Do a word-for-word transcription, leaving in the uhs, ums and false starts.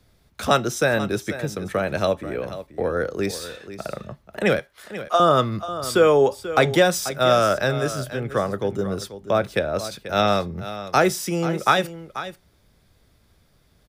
condescend, condescend is because I'm trying to help you, help you or at least, or at least I don't know. Anyway, anyway, um, um so, so I guess, I guess uh, and this has been chronicled in this podcast. Um, I seen, I've, I've.